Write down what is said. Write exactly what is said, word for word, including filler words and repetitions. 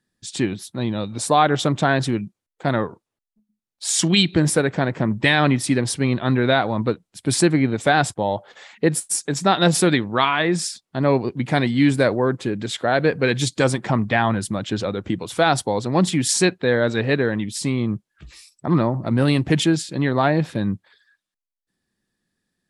to, you know, the slider, sometimes he would kind of sweep instead of kind of come down. You'd see them swinging under that one, but specifically the fastball, it's it's not necessarily rise. I know we kind of use that word to describe it, but it just doesn't come down as much as other people's fastballs. And once you sit there as a hitter and you've seen, I don't know, a million pitches in your life, and